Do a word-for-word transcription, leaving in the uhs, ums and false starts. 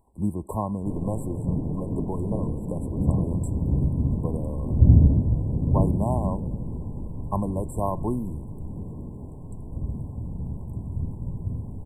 leave a comment, leave a message, let the boy know that's what y'all into. But uh, right now, I'm gonna let y'all breathe.